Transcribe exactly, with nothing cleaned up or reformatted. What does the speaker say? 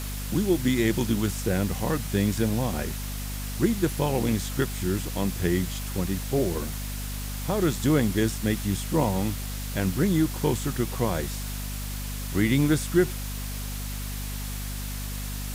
we will be able to withstand hard things in life. Read the following scriptures on page twenty-four. How does doing this make you strong and bring you closer to Christ? Reading the scripture